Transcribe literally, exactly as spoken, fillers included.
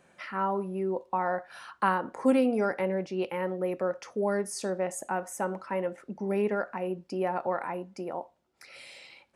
how you are um, putting your energy and labor towards service of some kind of greater idea or ideal.